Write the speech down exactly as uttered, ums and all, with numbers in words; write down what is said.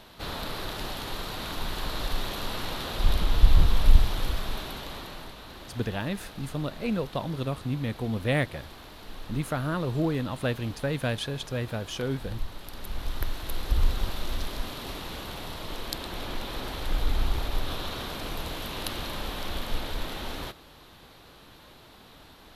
Het bedrijf die van de ene op de andere dag niet meer konden werken. En die verhalen hoor je in aflevering tweehonderdzesenzestig, tweehonderdzevenenvijftig.